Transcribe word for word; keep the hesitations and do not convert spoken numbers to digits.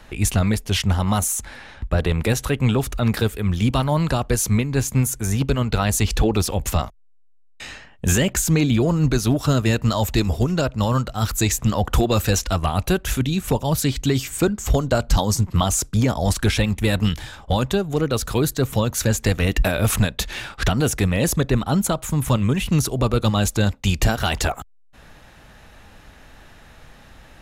der islamistischen Hamas. Bei dem gestrigen Luftangriff im Libanon gab es mindestens siebenunddreißig Todesopfer. Sechs Millionen Besucher werden auf dem hundertneunundachtzigsten Oktoberfest erwartet, für die voraussichtlich fünfhunderttausend Maß Bier ausgeschenkt werden. Heute wurde das größte Volksfest der Welt eröffnet. Standesgemäß mit dem Anzapfen von Münchens Oberbürgermeister Dieter Reiter.